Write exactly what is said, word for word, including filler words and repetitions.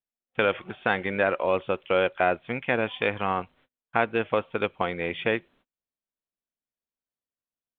ترافیک سنگین در آزاد راه قزوین کرج تهران حد فاصله پایینه شید